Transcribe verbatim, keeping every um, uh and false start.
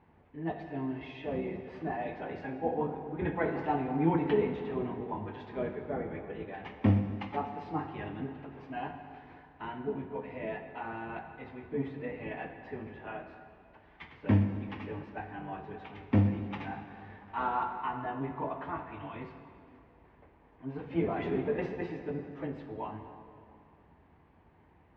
Next thing I'm going to show you is the snare, exactly. So what we're, we're going to break this down again. We already did it in tutorial number one, but just to go over it very, very quickly again. That's the smacky element of the snare, and what we've got here uh, is we've boosted it here at two hundred hertz. So you can see on the spec analyzer it's really peaking there. Uh, and then we've got a clappy noise. And there's a few actually, but this this is the principal one.